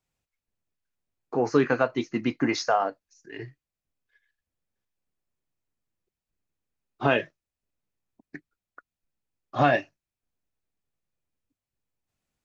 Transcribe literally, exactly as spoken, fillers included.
こう襲いかかってきてびっくりしたですね。はい。はい。